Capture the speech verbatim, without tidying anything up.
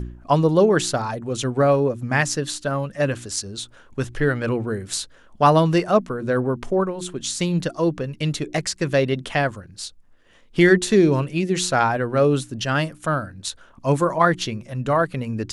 On the lower side was a row of massive stone edifices with pyramidal roofs, while on the upper there were portals which seemed to open into excavated caverns. Here, too, on either side arose the giant ferns, overarching and darkening the